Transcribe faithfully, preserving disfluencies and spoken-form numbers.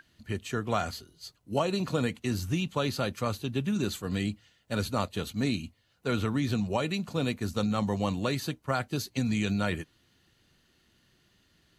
Pitch your glasses. Whiting Clinic is the place I trusted to do this for me, and it's not just me. There's a reason Whiting Clinic is the number one LASIK practice in the United